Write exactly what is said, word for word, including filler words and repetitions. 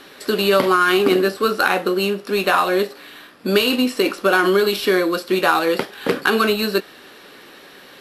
Studio line, and this was, I believe, three dollars, maybe six, but I'm really sure it was three dollars. I'm going to use a